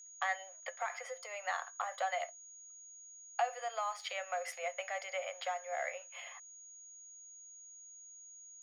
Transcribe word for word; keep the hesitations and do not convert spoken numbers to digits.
And the practice of doing that, I've done it over the last year mostly. I think I did it in January.